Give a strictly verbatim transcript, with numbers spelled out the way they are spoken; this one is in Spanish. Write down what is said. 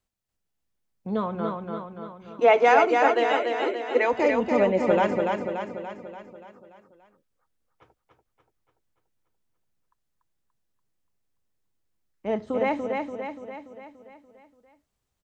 No, no, no, no. Y allá ahorita creo que hay muchos venezolanos. El sureste.